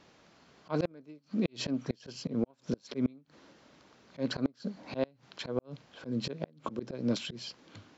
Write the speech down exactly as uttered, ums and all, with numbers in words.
Other mediation cases involve the slimming, electronics, hair, travel, furniture, and computer industries.